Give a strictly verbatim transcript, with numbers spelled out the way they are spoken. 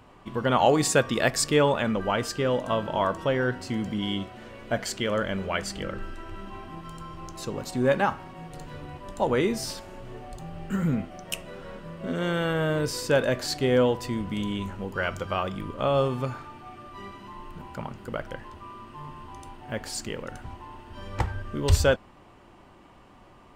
We're going to always set the X scale and the Y scale of our player to be X scalar and Y scalar. So let's do that now. Always uh, set X scale to be, we'll grab the value of, no, come on, go back there, X scalar. We will set